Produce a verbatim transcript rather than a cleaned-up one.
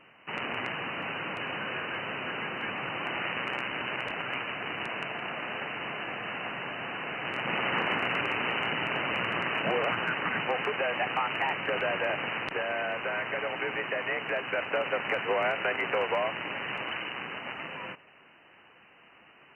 We'll put the, the contact, the, the, the, the Colombie-Britannique, l'Alberta, Saskatchewan, Manitoba.